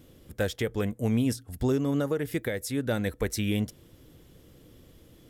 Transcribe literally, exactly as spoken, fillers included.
та щеплень у МІЗ вплинув на верифікацію даних пацієнтів.